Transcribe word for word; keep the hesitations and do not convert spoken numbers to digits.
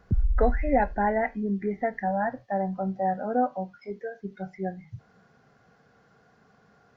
Coge la pala y empieza a cavar para encontrar oro, objetos y pociones.